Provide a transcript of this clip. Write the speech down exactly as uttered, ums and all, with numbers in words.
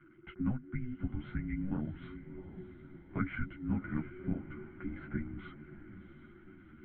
should not be for the singing mouse. I should not have thought these things.